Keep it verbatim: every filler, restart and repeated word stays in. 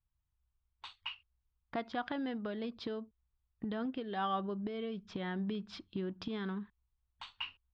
Kacokke me bole cob dong kiloko bedo ceng abic i otyeno.